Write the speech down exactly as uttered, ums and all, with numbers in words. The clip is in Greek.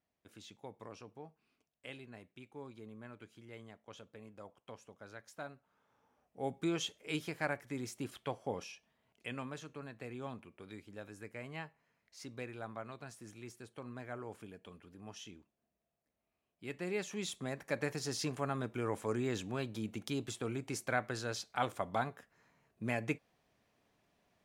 φυσικό πρόσωπο, Έλληνα υπήκοο, γεννημένο το χίλια εννιακόσια πενήντα οκτώ στο Καζακστάν, ο οποίος είχε χαρακτηριστεί φτωχός, ενώ μέσω των εταιριών του το δύο χιλιάδες δεκαεννιά συμπεριλαμβανόταν στις λίστες των μεγαλοοφιλετών του δημοσίου. Η εταιρεία SwissMed κατέθεσε σύμφωνα με πληροφορίες μου εγγυητική επιστολή της τράπεζας Alpha Bank με αντίκτυπο